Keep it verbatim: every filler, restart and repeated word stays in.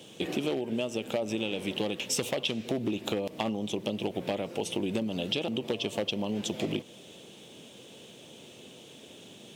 Urmează ca zilele viitoare să facem public anunțul pentru ocuparea postului de manager. După ce facem anunțul public,